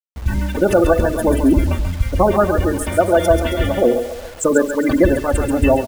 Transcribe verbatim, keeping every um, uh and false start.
For this, I would recommend a small tube. The polycarbonate is about the right size in the hole, so that when you begin this process, you won't be all